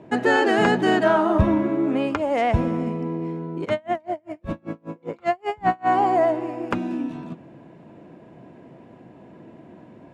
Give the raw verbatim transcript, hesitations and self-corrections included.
on me, yeah, yeah, yeah.